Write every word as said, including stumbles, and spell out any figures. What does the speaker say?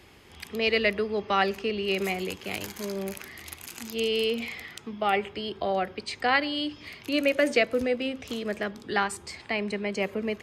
मेरे लड्डू गोपाल के लिए मैं लेके आई हूँ ये बाल्टी और पिचकारी। ये मेरे पास जयपुर में भी थी, मतलब लास्ट टाइम जब मैं जयपुर में